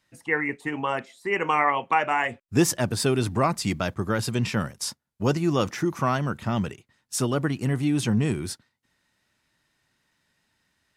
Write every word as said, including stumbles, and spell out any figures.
scare you too much. See you tomorrow. Bye-bye. This episode is brought to you by Progressive Insurance. Whether you love true crime or comedy, celebrity interviews or news,